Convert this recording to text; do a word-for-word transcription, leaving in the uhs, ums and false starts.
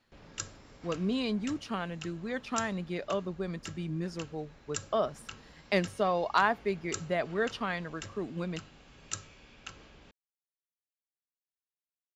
What me and you trying to do, we're trying to get other women to be miserable with us. And so I figured that we're trying to recruit women